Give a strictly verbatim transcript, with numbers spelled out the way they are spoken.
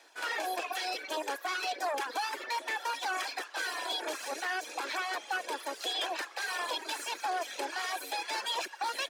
くなったハートの先、引き絞ってまっすぐにおで